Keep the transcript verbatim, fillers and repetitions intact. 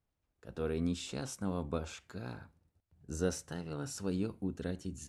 которая несчастного башка заставила свое утратить